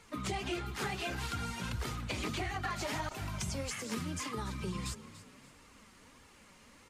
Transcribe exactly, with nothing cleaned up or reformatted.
Take it, break it, if you care about your health. Seriously, you need to not be yourself.